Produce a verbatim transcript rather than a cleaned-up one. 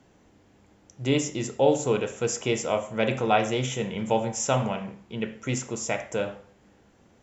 this is also the first case of radicalisation involving someone in the preschool sector